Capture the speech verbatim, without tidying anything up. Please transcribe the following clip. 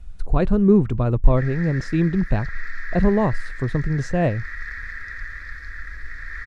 quite unmoved by the parting, and seemed, in fact, at a loss for something to say.